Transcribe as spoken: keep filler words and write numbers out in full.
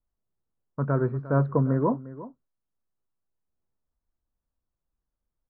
O tal vez estás conmigo.